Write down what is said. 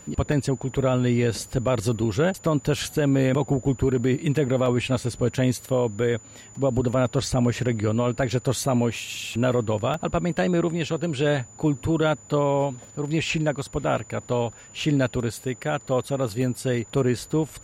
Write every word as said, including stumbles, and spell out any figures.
Potencjał kulturalny jest bardzo duży, stąd też chcemy wokół kultury, by integrowały się nasze społeczeństwo, by była budowana tożsamość regionu, ale także tożsamość narodowa. Ale pamiętajmy również o tym, że kultura to również silna gospodarka, to silna turystyka, to coraz więcej turystów.